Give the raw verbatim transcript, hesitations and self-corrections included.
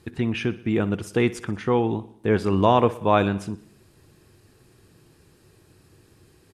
everything should be under the state's control. There's a lot of violence in